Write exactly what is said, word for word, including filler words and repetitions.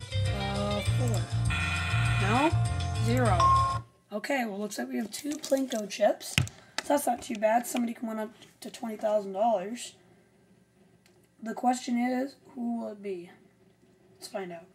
Uh, four. No? Zero. Okay, well, looks like we have two Plinko chips. So that's not too bad. Somebody can win up to twenty thousand dollars. The question is, who will it be? Let's find out.